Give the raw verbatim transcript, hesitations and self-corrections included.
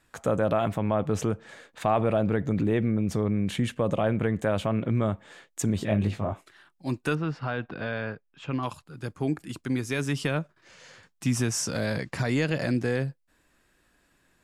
der da einfach mal ein bisschen Farbe reinbringt und Leben in so einen Skisport reinbringt, der schon immer ziemlich ähnlich war. Und das ist halt äh, schon auch der Punkt. Ich bin mir sehr sicher, dieses äh, Karriereende